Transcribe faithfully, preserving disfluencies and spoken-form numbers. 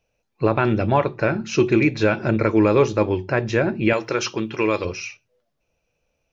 La banda morta s'utilitza en reguladors de voltatge i altres controladors.